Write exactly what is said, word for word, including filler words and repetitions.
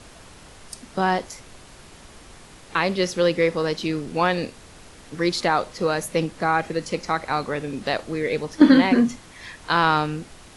But I'm just really grateful that you, one, reached out to us. Thank God for the TikTok algorithm that we were able to connect. um,